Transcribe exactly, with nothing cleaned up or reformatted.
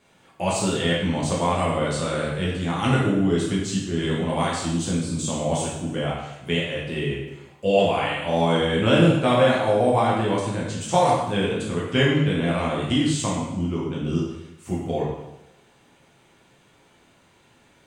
også appen, og så var der jo altså alle de her andre gode spiltip undervejs i udsendelsen, som også kunne være værd at øh, overveje. Og øh, noget andet, der er værd at overveje, det er også den her tips tolv. Den skal du ikke glemme, den er der hele sæsonen udelukkende med fodbold.